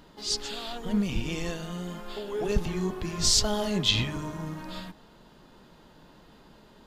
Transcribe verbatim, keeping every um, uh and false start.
I'm here with you, beside you.